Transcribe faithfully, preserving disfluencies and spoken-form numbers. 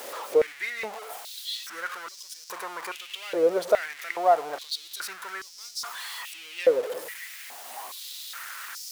por el vídeo. Y era como, loco, fíjate que me quiero tatuar. ¿Y dónde está? En tal lugar. Mira, conseguiste cinco amigos más y yo llego.